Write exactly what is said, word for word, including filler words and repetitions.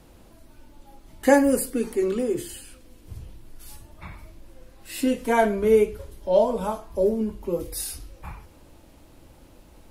Can you speak English? She can make all her own clothes.